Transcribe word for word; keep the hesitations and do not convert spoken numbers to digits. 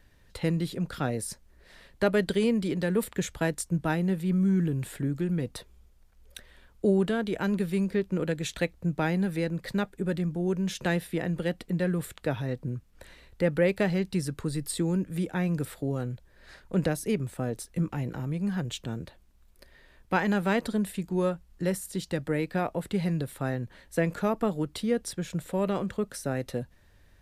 händig im Kreis. Dabei drehen die in der Luft gespreizten Beine wie Mühlenflügel mit. Oder die angewinkelten oder gestreckten Beine werden knapp über dem Boden steif wie ein Brett in der Luft gehalten. Der Breaker hält diese Position wie eingefroren. Und das ebenfalls im einarmigen Handstand. Bei einer weiteren Figur lässt sich der Breaker auf die Hände fallen. Sein Körper rotiert zwischen Vorder- und Rückseite.